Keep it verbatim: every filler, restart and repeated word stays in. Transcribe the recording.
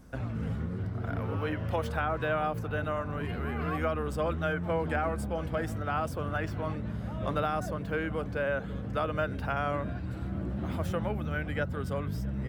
Uh, we pushed hard there after dinner and we, we, we got a result. Now poor Garrett spun twice in the last one, a nice one on the last one too, but uh, a lot of melting tar. Oh, sure, I'm over the moon to get the results.